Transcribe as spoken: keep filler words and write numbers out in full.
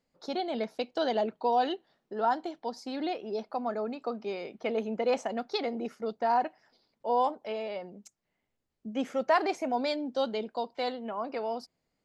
quieren el efecto del alcohol lo antes posible y es como lo único que, que les interesa. No quieren disfrutar o eh, disfrutar de ese momento del cóctel, ¿no? Que vos